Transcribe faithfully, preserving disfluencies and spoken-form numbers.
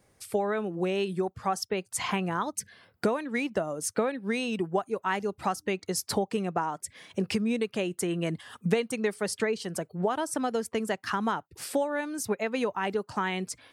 forum where your prospects hang out, go and read those. Go and read what your ideal prospect is talking about and communicating and venting their frustrations. Like, what are some of those things that come up? Forums, wherever your ideal client